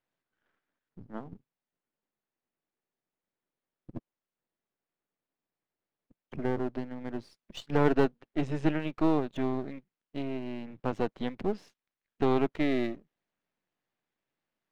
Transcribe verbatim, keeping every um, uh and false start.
¿no? Claro, de números. Ush, la verdad, ese es el único, yo en, en pasatiempos, todo lo que